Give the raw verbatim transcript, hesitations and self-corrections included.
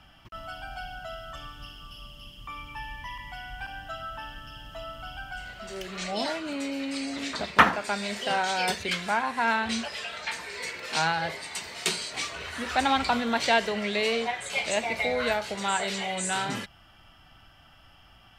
Good morning! Papunta kami sa simbahan at hindi pa naman kami masyadong late kaya si kuya kumain muna.